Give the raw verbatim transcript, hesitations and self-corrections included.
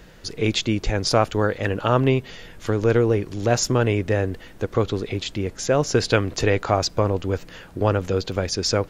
H D ten software and an Omni for literally less money than the Pro Tools H D Excel system today costs bundled with one of those devices. So